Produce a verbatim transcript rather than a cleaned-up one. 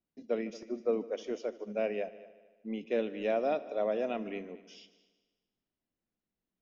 de l'Institut d'Educació Secundària Miquel Biada treballen amb Linux.